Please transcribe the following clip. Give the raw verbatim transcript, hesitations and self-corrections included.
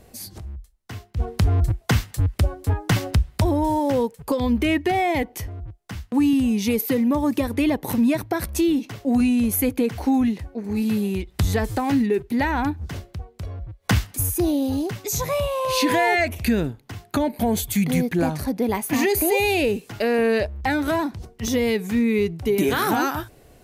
Oh, comme des bêtes! Oui, j'ai seulement regardé la première partie. Oui, c'était cool. Oui, j'attends le plat. Hein? C'est Shrek! Shrek! Qu'en penses-tu du plat? Peut-être de la santé? Je sais! Euh, un rat. J'ai vu des, des rats. rats?